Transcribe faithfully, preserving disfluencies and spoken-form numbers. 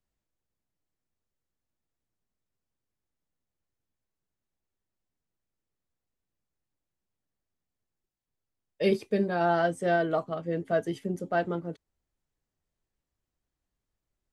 Ich bin da sehr locker auf jeden Fall. Also ich finde, sobald man Kontakt